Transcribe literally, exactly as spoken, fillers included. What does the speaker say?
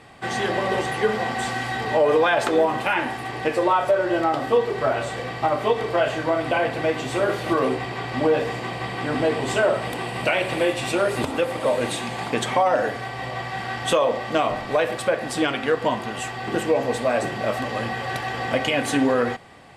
You see one of those gear pumps? Oh, it'll last a long time. It's a lot better than on a filter press. On a filter press, you're running diatomaceous earth through with your maple syrup. Diatomaceous earth is difficult. It's it's hard. So no, life expectancy on a gear pump is this will almost last indefinitely. I can't see where